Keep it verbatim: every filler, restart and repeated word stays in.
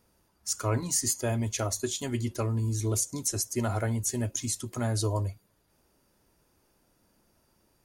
Skalní systém je částečně viditelný z lesní cesty na hranici nepřístupné zóny.